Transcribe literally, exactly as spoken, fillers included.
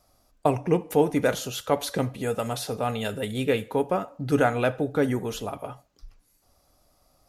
El club fou diversos cops campió de Macedònia de lliga i copa durant l'època iugoslava.